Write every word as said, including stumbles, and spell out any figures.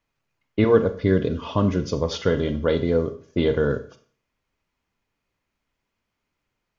Ewart appeared in hundreds of Australian radio, theatre,